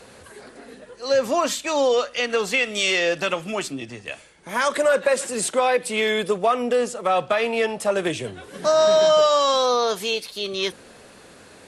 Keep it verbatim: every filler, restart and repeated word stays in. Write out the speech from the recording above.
What's your endorzenie darów muśni, Titia? How can I best describe to you the wonders of Albanian television? Oh, Witkin,